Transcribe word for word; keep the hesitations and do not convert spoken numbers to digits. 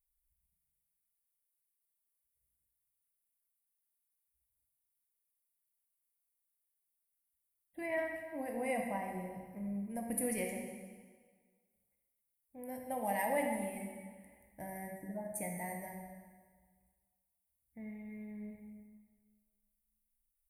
对呀，我我也怀疑。嗯，那不纠结这个。那那我来问你，嗯，比较简单的。嗯，